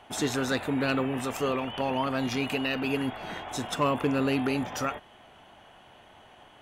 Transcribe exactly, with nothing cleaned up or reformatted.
As they come down towards the furlong pole, Ivan Ziek now beginning to tie up in the lead, being trapped.